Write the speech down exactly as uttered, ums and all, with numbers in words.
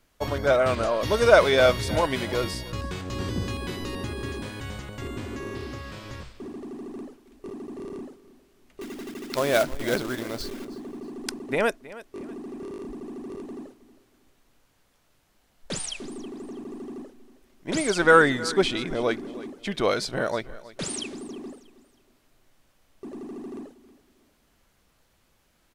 Something like that, I don't know. And look at that, we have some more Mimikas. Oh yeah, you guys are reading this. Damn it, damn it, damn it. Mimikas are very squishy. They're like chew toys, apparently.